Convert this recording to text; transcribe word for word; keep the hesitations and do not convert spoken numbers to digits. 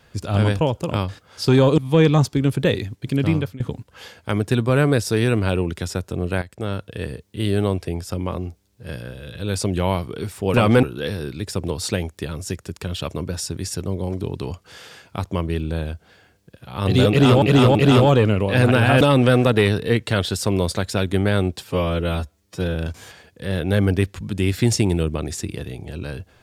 just är man pratar om. Ja. Så jag, vad är landsbygden för dig? Vilken är ja. din definition? Ja, men till att börja med så är de här olika sätten att räkna eh, är ju någonting som man eh, eller som jag får ja, men, eh, liksom då slängt i ansiktet kanske att någon besserwisser någon gång då och då. Att man vill eh, använda, är, det, är, det jag, är, det jag, är det jag det nu då? Eh, nej, använda det eh, kanske som någon slags argument för att eh, eh, nej men det, det finns ingen urbanisering eller